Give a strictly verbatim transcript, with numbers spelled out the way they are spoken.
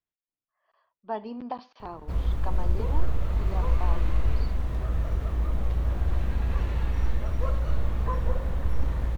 Venim de Saus, Camallera i Llampaies.